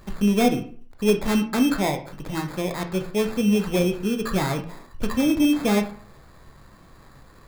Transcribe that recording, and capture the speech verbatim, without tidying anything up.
Muedi, who had come uncalled to the council after forcing his way through the crowd, proclaimed himself